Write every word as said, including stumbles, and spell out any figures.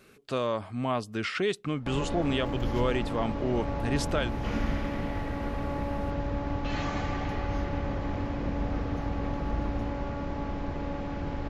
Mazda шесть. Ну, безусловно, я буду говорить вам о рестайле.